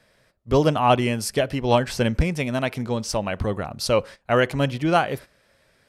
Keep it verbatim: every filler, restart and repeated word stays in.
build an audience, get people interested in painting, and then I can go and sell my program. So I recommend you do that. If